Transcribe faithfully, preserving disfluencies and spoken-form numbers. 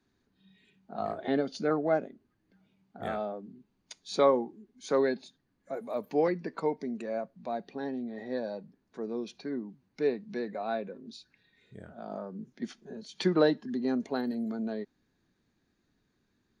uh, and it's their wedding. Yeah. Um, so, so it's uh, avoid the coping gap by planning ahead for those two big, big items. Yeah. Um, it's too late to begin planning when they